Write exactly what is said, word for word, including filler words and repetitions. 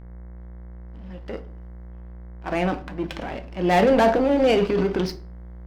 എന്നിട്ട് പറയണം അഭിപ്രായം. എല്ലാവരും ഉണ്ടാക്കുന്നത് തന്നെയായിരിക്കും ഇത് ക്രിസ്